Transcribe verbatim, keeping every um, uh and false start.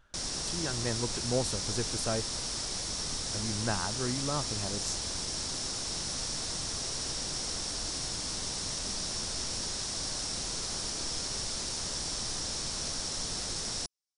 The two young men looked at Morcerf as if to say, "Are you mad, or are you laughing at us?"